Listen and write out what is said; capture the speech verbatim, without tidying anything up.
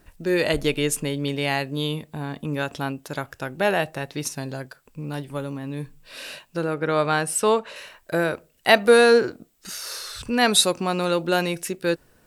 Bő egy egész négy milliárdnyi ingatlant raktak bele, tehát viszonylag nagy volumenű dologról van szó. Ebből nem sok Manolo Blahnik cipőt